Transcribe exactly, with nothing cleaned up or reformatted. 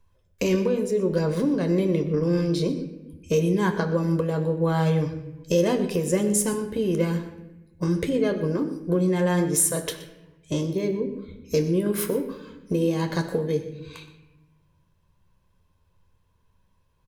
Embwa enzirugavu nga nnene bulungi erina akagwa mu bulago bwayo erabika ezanyisa mupiira. Omupiira guno gulina langi ssatu: enjeru, emmyufu n'eya kakobe.